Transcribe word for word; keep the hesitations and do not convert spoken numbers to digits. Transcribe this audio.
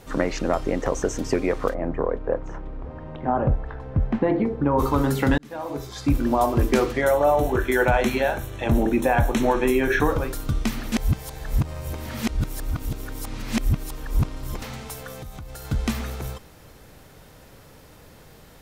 information about the Intel System Studio for Android bits. Got it. Thank you. Noah Clemens from Intel. This is Stephen Wellman at GoParallel. We're here at I D F, and we'll be back with more video shortly.